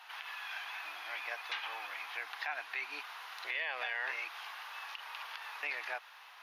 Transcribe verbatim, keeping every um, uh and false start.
I already got those O-rings. They're kind of biggy. Yeah, they are. Big. I think I got